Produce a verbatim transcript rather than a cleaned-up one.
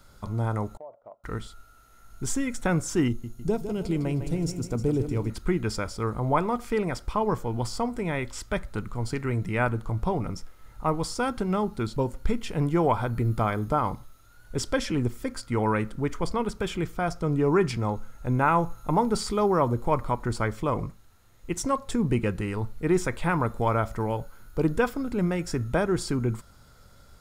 nano quadcopters. The C X ten C definitely maintains the stability of its predecessor, and while not feeling as powerful was something I expected considering the added components, I was sad to notice both pitch and yaw had been dialed down. Especially the fixed yaw rate, which was not especially fast on the original, and now among the slower of the quadcopters I've flown. It's not too big a deal, it is a camera quad after all, but it definitely makes it better suited